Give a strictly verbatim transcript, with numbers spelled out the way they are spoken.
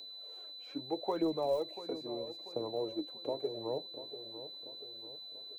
Je suis beaucoup allé au Maroc, ça c'est un endroit où je vais tout le temps quasiment.